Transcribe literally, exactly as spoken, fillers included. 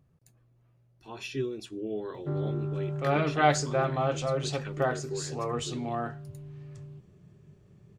Postulants wore a long white. But I haven't practiced it that much. I would just have to practice it slower some more.